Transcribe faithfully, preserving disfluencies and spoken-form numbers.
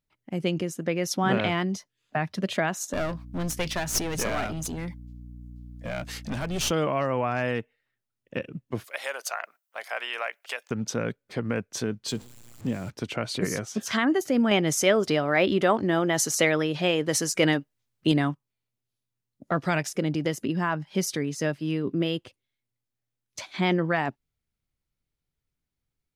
I think is the biggest one. Yeah. And back to the trust. So once they trust you, it's yeah. a lot easier. Yeah. And how do you show R O I ahead of time? Like, how do you like get them to commit to, to you know, to trust you, I guess? It's kind of the same way in a sales deal, right? You don't know necessarily, hey, this is going to, you know, our product's going to do this, but you have history. So if you make ten reps